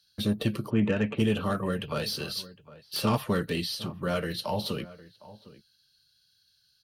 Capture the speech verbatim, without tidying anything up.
are typically dedicated hardware devices. Software-based routers also exist.